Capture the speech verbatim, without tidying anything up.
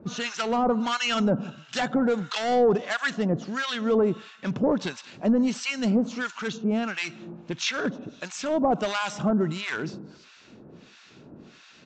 things, a lot of money on the decorative gold, everything. It's really, really important. And then you see in the history of Christianity, the church, until about the last hundred years,